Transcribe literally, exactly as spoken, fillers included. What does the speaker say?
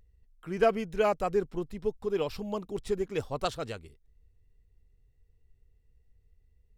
ক্রীড়াবিদরা তাদের প্রতিপক্ষদের অসম্মান করছে দেখলে হতাশা জাগে।